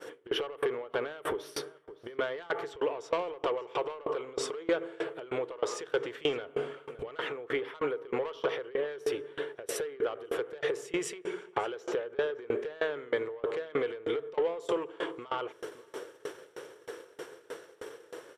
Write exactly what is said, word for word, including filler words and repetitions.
بشرف وتنافس بما يعكس الأصالة والحضارة المصرية المترسخة فينا. ونحن في حملة المرشح الرئاسي السيد عبد الفتاح السيسي على استعداد تام وكامل للتواصل مع